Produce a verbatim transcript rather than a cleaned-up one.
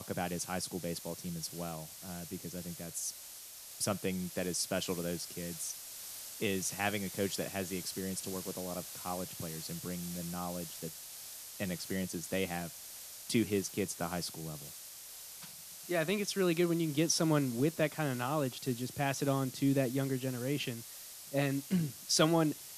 about his high school baseball team as well, uh, because I think that's something that is special to those kids, is having a coach that has the experience to work with a lot of college players and bring the knowledge that and experiences they have to his kids at the high school level. Yeah, I think it's really good when you can get someone with that kind of knowledge to just pass it on to that younger generation. And someone,